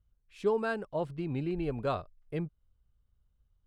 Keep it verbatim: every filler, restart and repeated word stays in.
Showman of the మిలీనియంగా M.